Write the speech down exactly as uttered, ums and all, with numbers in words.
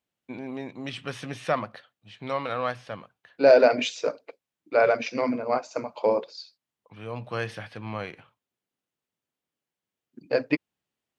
م م مش بس مش سمكة، مش نوع من أنواع السمك. لأ، لأ مش سمك، لا، لأ مش نوع من أنواع السمك خالص. بيعوم كويس تحت المَيّة. أدّيك